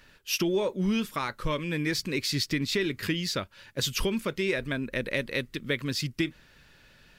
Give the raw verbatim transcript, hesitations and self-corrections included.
store udefra kommende, næsten eksistentielle kriser, altså trumfer det, at man, at, at, at hvad kan man sige, det